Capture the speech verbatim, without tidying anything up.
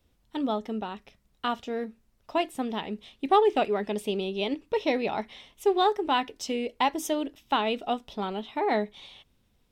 And welcome back. After quite some time, you probably thought you weren't going to see me again, but here we are. So welcome back to episode five of Planet Her.